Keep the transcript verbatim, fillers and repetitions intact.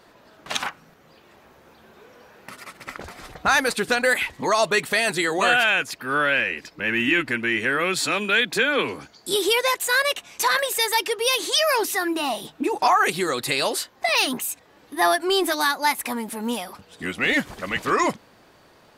Hi, Mister Thunder. We're all big fans of your work. That's great. Maybe you can be heroes someday, too. You hear that, Sonic? Tommy says I could be a hero someday. You are a hero, Tails. Thanks. Though it means a lot less coming from you. Excuse me? Coming through?